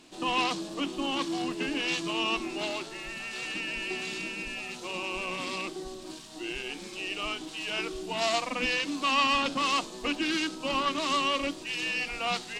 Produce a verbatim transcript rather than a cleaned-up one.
Sans bouger dans mon gîte, bénis le ciel soir et matin du bonheur qu'il a vu.